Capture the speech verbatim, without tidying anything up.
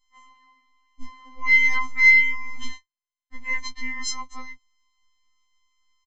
We have made. Forget to do something.